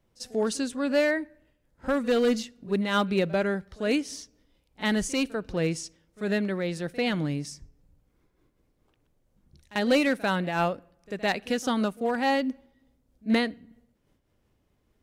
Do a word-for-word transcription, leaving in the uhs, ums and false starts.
forces were there, her village would now be a better place and a safer place for them to raise their families. I later found out that that kiss on the forehead meant